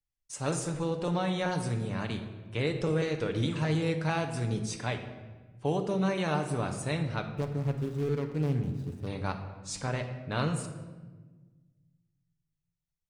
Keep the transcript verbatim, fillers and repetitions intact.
サウスフォートマイヤーズにあり、ゲートウェイとリーハイエーカーズに近い。フォートマイヤーズはせんはっぴゃくはちじゅうろくねんに市政が敷かれ、ナンス